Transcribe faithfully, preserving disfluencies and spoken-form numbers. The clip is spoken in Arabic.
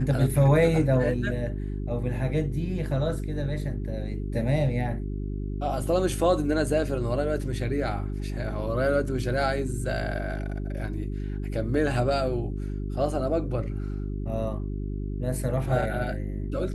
انت انا الفكره اللي بالفوائد او بحكيها لك. ال او بالحاجات دي خلاص كده يا باشا، انت تمام يعني. اه اصل انا مش فاضي ان انا اسافر، انا ورايا دلوقتي مشاريع، مش ورايا دلوقتي مشاريع عايز آه، يعني اكملها بقى وخلاص انا بكبر. اه لا صراحة فانت يعني. قلت